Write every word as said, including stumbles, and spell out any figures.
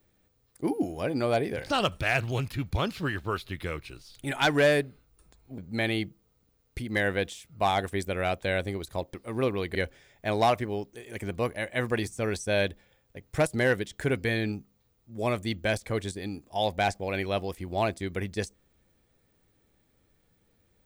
Ooh, I didn't know that either. It's not a bad one two punch for your first two coaches. You know, I read many Pete Maravich biographies that are out there. I think it was called a really, really good. And a lot of people, like in the book, everybody sort of said, like, Press Maravich could have been one of the best coaches in all of basketball at any level if he wanted to, but he just